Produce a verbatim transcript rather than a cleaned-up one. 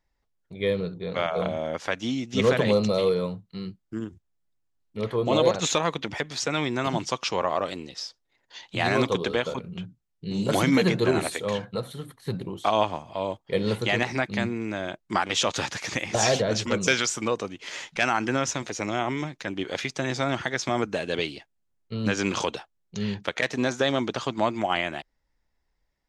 جامد ف... جامد اه. فدي دي دي نقطة فرقت مهمة أوي كتير. اه. مم. مم. نقطة مهمة وانا أوي برضو يعني. الصراحه كنت بحب في ثانوي ان انا ما انساقش ورا اراء الناس. دي يعني انا نقطة كنت ب- باخد فعلا. مم. نفس مهمه فكرة جدا على الدروس، فكره. اه نفس فكرة الدروس. اه اه. يعني أنا يعني فاكر. احنا مم. كان، معلش قطعتك انا لا عادي اسف عادي، عشان ما كمل. انساش بس النقطه دي. كان عندنا مثلا في ثانويه عامه كان بيبقى في في تانية ثانوي حاجه اسمها ماده ادبيه مم. لازم ناخدها. مم. فكانت الناس دايما بتاخد مواد معينه.